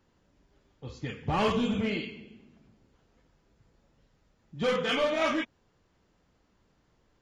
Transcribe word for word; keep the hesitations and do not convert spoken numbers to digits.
उसके बावजूद भी जो डेमोग्राफी